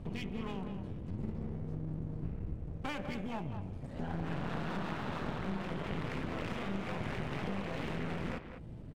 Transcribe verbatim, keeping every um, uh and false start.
Título: Pepi Wong.